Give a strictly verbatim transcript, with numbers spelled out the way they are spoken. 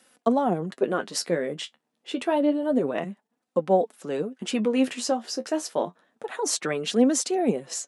Alarmed, but not discouraged, she tried it another way. A bolt flew, and she believed herself successful, but how strangely mysterious!